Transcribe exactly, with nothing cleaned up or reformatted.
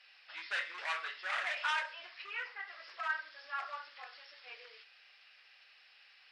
You said you are the judge? Okay, uh, it appears that the respondent does not want to participate in the